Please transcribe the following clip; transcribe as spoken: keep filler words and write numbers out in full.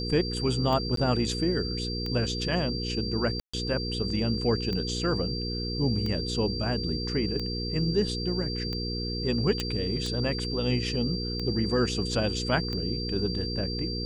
Fix was not without his fears, lest chance should direct the steps of the unfortunate servant, whom he had so badly treated, in this direction, in which case an explanation the reverse of satisfactory to the detective